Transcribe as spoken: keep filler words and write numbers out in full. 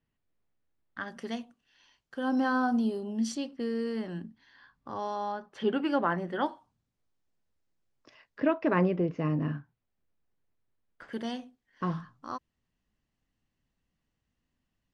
아, 그래? 그러면 이 음식은, 어, 재료비가 많이 들어? 그렇게 많이 들지 않아. 그래? 어, 어,